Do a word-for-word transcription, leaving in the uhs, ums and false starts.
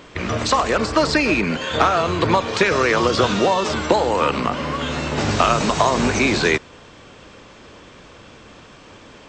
Science the scene, and materialism was born. An uneasy